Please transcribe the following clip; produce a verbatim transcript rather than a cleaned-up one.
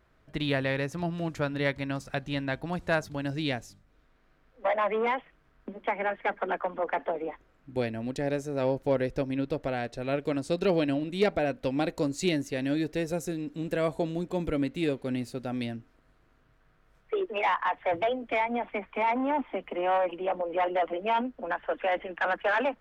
Le agradecemos mucho, Andrea, que nos atienda. ¿Cómo estás? Buenos días. Buenos días. Muchas gracias por la convocatoria. Bueno, muchas gracias a vos por estos minutos para charlar con nosotros. Bueno, un día para tomar conciencia, ¿no? Y ustedes hacen un trabajo muy comprometido con eso también. Sí, mira, hace veinte años este año se creó el Día Mundial del Riñón, unas sociedades internacionales